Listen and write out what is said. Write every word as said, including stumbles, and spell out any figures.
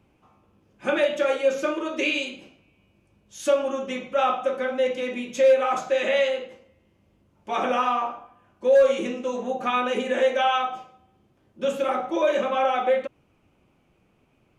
हमें चाहिए समृद्धि। समृद्धि प्राप्त करने के भी छह रास्ते हैं। पहला, कोई हिंदू भूखा नहीं रहेगा। दूसरा, कोई हमारा बेटा